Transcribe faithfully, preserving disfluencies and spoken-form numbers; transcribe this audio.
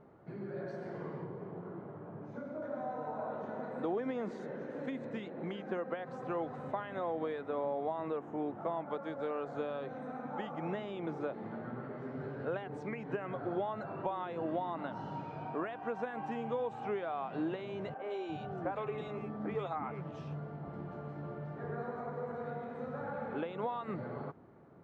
The women's fifty meter backstroke final with uh, wonderful competitors, uh, big names. Let's meet them one by one. Representing Austria, lane eight, Caroline Prielhach. Lane one,